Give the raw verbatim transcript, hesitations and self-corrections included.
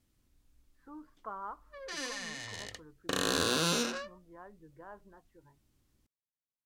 South Star est connu pour être le plus grand gisement mondial de gaz naturel.